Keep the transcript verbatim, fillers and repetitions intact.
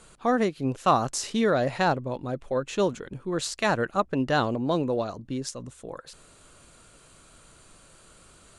Heart-aching thoughts here I had about my poor children, who were scattered up and down among the wild beasts of the forest.